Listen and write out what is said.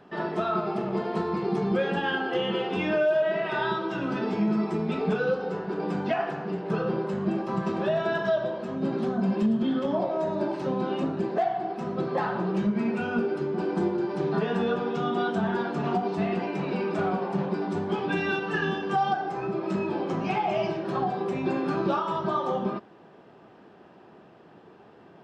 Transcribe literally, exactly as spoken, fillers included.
Well, I'm letting you, I'm doing you because, just because. Well, I never could be wrong, so hey, but that would be blue. There's a woman I'm gonna say it all. We'll be a blue dog, yeah, it's gonna be a blue dog.